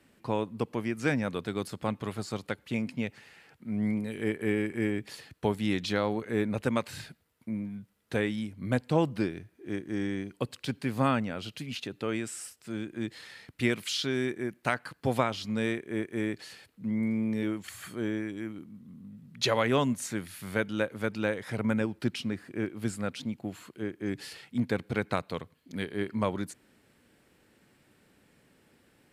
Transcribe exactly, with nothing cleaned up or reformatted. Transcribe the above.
do powiedzenia do tego, co pan profesor tak pięknie powiedział na temat tej metody odczytywania. Rzeczywiście to jest pierwszy tak poważny, działający wedle, wedle hermeneutycznych wyznaczników interpretator Maurycy.